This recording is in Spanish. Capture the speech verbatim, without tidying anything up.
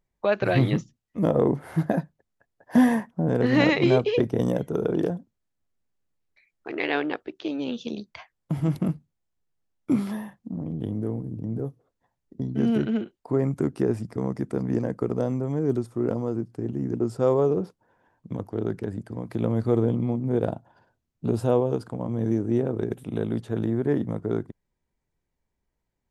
Cuatro años. No, cuando eras una, una pequeña todavía. Cuando era una pequeña angelita. Muy lindo, muy lindo. Y yo te Ujú. cuento que así como que también acordándome de los programas de tele y de los sábados, me acuerdo que así como que lo mejor del mundo era los sábados como a mediodía ver la lucha libre y me acuerdo que